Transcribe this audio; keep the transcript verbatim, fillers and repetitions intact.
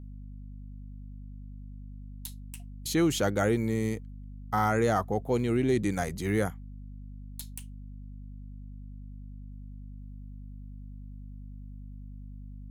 Shehu Shagari ni ààrẹ àkọ́kọ́ ní orílẹ̀-èdè Nàìjíríà.